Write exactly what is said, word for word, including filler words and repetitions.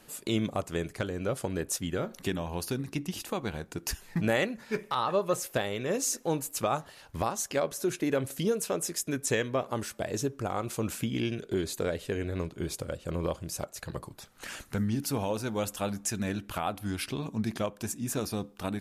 im Adventkalender von Netzwider. Genau, hast du ein Gedicht vorbereitet? Nein, aber was Feines. Und zwar, was glaubst du, steht am vierundzwanzigsten Dezember am Speiseplan von vielen Österreicherinnen und Österreichern und auch im Salzkammergut? Bei mir zu Hause war es traditionell Bratwürstel und ich glaube, das ist also